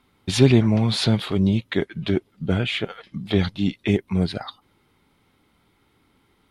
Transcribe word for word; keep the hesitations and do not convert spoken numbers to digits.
Les éléments symphoniques de Bach, Verdi et Mozart.